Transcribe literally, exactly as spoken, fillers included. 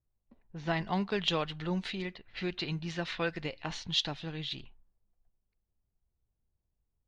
Sein Onkel George Bloomfield führte in dieser Folge der ersten Staffel Regie.